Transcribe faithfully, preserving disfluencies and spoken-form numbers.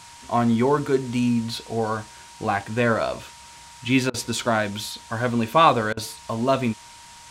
on your good deeds or lack thereof. Jesus describes our Heavenly Father as a loving